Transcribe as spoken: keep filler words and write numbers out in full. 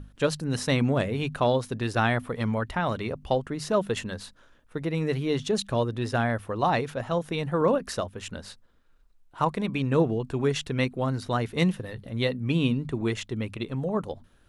Just in the same way, he calls the desire for immortality a paltry selfishness, forgetting that he has just called the desire for life a healthy and heroic selfishness. How can it be noble to wish to make one's life infinite and yet mean to wish to make it immortal?